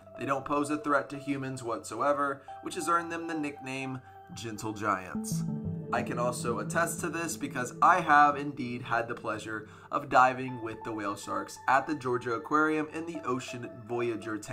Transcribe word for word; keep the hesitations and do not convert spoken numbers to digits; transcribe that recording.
They don't pose a threat to humans whatsoever, which has earned them the nickname Gentle Giants. I can also attest to this because I have indeed had the pleasure of diving with the whale sharks at the Georgia Aquarium in the Ocean Voyager tank.